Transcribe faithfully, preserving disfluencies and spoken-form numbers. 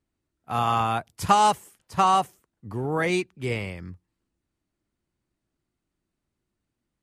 Uh, tough, tough, great game.